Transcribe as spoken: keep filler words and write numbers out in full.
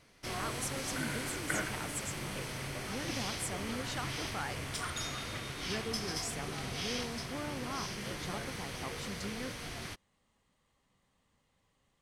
Outsourcing business tasks. What about selling with Shopify? Whether you're selling a little or a lot, Shopify helps you do your